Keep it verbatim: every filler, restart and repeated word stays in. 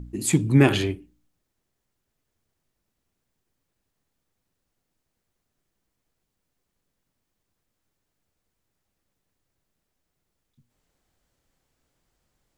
submergé.